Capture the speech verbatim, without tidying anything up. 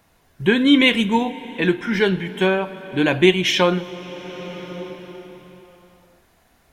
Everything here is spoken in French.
Denis Mérigot est le plus jeune buteur de la Berrichonne.